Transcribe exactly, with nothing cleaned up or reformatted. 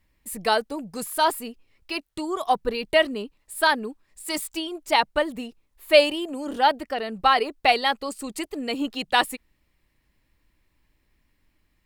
ਇਸ ਗੱਲ ਤੋਂ ਗੁੱਸਾ ਸੀ ਕੀ ਟੂਰ ਆਪਰੇਟਰ ਨੇ ਸਾਨੂੰ ਸਿਸਟੀਨ ਚੈਪਲ ਦੀ ਫੇਰੀ ਨੂੰ ਰੱਦ ਕਰਨ ਬਾਰੇ ਪਹਿਲਾਂ ਤੋਂ ਸੂਚਿਤ ਨਹੀਂ ਕੀਤਾ ਸੀ।